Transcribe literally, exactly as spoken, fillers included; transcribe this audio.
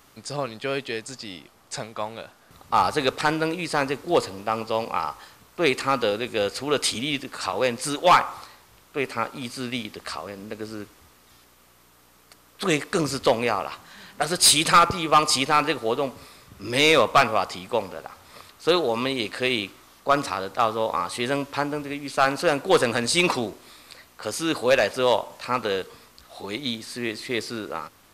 你之后你就会觉得自己成功了。啊，这个攀登玉山这个过程当中啊，对他的那个除了体力的考验之外，对他意志力的考验，那个是最更是重要啦。但是其他地方其他这个活动没有办法提供的啦，所以我们也可以观察得到说啊，学生攀登这个玉山，虽然过程很辛苦，可是回来之后他的回忆是却是啊